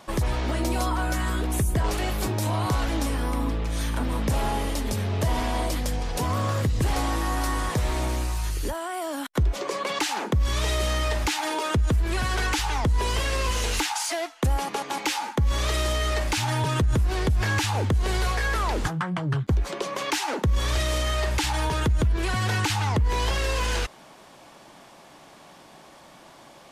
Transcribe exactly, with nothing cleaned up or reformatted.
When you're around, stop it from pouring down. I'm a bad, bad, bad, bad liar. Sit back.